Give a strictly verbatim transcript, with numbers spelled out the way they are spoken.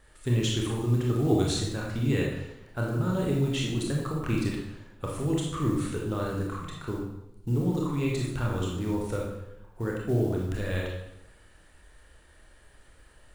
finished before the middle of August in that year, and the manner in which it was then completed affords proof that neither the critical nor the creative powers of the author were at all impaired.